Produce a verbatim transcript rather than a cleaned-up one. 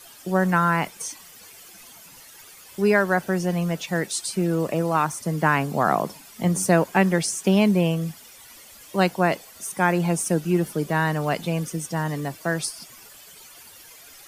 we're not, we are representing the church to a lost and dying world. And so understanding, like what Scotty has so beautifully done and what James has done in the first